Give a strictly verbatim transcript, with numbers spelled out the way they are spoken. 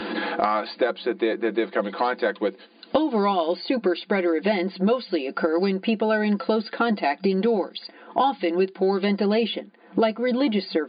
uh, steps that, they, that they've come in contact with. Overall, super spreader events mostly occur when people are in close contact indoors, often with poor ventilation, like religious services.